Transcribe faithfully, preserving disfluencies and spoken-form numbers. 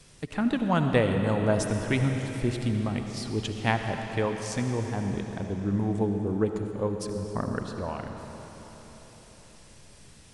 I counted one day no less than three hundred fifty mice which a cat had killed single-handed at the removal of a rick of oats in a farmer's yard.